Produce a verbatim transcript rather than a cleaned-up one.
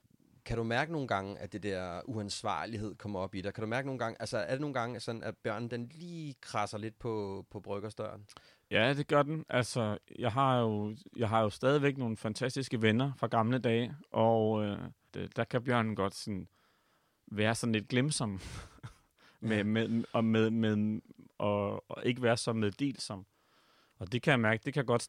Kan du mærke nogle gange, at det der uansvarlighed kommer op i dig? Kan du mærke nogle gange, altså er det nogle gange sådan, at bjørnen den lige krasser lidt på, på bryggersdøren? Ja, det gør den. Altså, jeg har jo, jeg har jo stadigvæk nogle fantastiske venner fra gamle dage, og øh, det, der kan bjørnen godt sådan være sådan lidt glemsom, med, med, og, med, med, og, og ikke være så meddelsom. Og det kan jeg mærke, det kan godt